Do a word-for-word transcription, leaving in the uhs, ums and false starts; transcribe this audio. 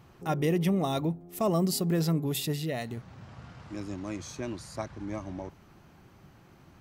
à beira de um lago, falando sobre as angústias de Hélio. Minhas irmãs enchendo o saco, me arrumar o...